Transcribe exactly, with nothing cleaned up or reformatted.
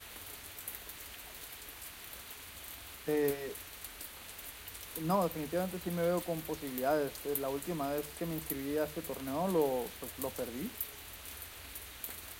Eh, no, definitivamente sí me veo con posibilidades. La última vez que me inscribí a este torneo lo, pues, lo perdí.